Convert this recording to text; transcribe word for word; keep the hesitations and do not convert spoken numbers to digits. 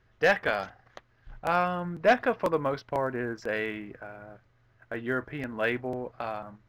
Decca. Um, Decca, for the most part, is a uh, a European label. Um,